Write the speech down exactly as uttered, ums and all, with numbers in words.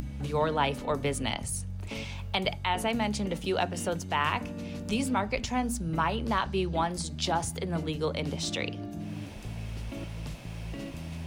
your life or business. And as I mentioned a few episodes back, these market trends might not be ones just in the legal industry.